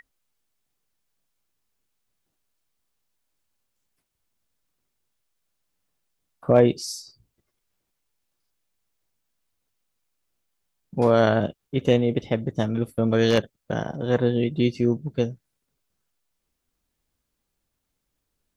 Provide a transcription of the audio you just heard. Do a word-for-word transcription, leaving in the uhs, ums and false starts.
كويس. وإيه تاني بتحب تعمله في يومك غير غير اليوتيوب وكده؟